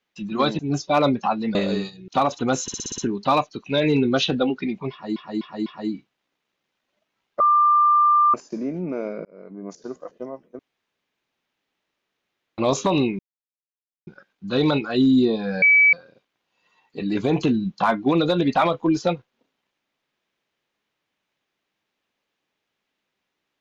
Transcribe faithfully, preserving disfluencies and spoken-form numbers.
دلوقتي الناس فعلا متعلمه، آه، بتعرف تمثل وتعرف تقنعني ان المشهد ده ممكن يكون حقيقي حقيقي حقيقي حقيقي. ممثلين آه، بيمثلوا في افلام قبل كده. انا اصلا دايما اي الايفنت اللي بتاع الجونه ده اللي بيتعمل كل سنه،